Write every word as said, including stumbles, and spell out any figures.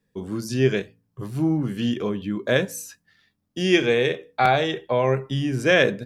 Vous irez. Vous, V O U S. Irez, I R E Z.